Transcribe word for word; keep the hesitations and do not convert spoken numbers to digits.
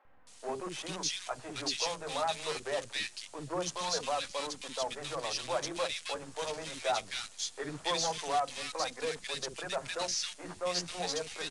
O outro tiro atingiu o Claudemar Norbeck. Os dois foram levados para o Hospital Regional de Guariba, onde foram medicados. Eles foram autuados em flagrante por depredação e estão neste momento